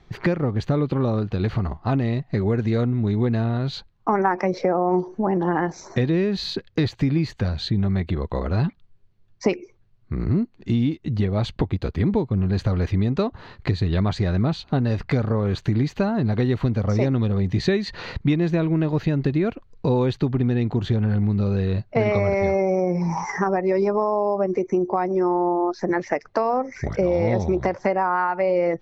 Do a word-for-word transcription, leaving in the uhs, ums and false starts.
Ezquerro, que está al otro lado del teléfono. Ane, eguerdion, muy buenas. Hola, Kaixo, buenas. Eres estilista, si no me equivoco, ¿verdad? Sí. Mm-hmm. Y llevas poquito tiempo con el establecimiento, que se llama así además, Ane Ezquerro Estilista, en la calle Fuenterrabía, sí. número veintiséis. ¿Vienes de algún negocio anterior o es tu primera incursión en el mundo de, del eh, comercio? A ver, yo llevo veinticinco años en el sector, bueno. eh, es mi tercera vez